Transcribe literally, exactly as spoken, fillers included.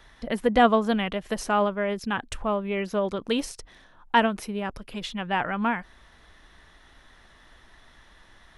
as the devil's in it if this Oliver is not twelve years old at least. I don't see the application of that remark.